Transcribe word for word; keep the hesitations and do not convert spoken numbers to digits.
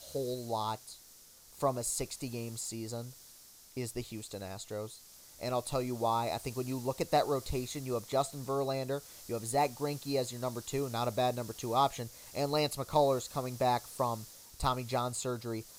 whole lot from a sixty-game season is the Houston Astros. And I'll tell you why. I think when you look at that rotation, you have Justin Verlander, you have Zach Greinke as your number two, not a bad number two option, and Lance McCullers coming back from Tommy John surgery